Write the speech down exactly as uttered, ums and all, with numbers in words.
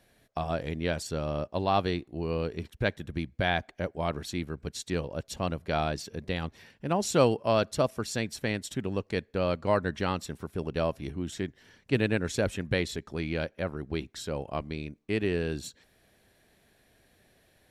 Uh, and, yes, uh, Olave uh, expected to be back at wide receiver, but still a ton of guys uh, down. And also uh, tough for Saints fans, too, to look at uh, Gardner Johnson for Philadelphia, who should get an interception basically uh, every week. So, I mean, it is